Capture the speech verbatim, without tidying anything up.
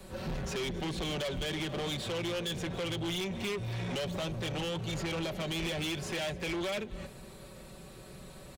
Se dispuso de un albergue provisorio en el sector de Puyinque, no obstante no quisieron las familias irse a este lugar.